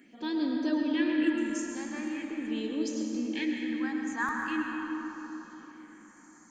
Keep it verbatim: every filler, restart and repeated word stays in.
Tanentawla i d-yeslalay uvirus n anflwanza in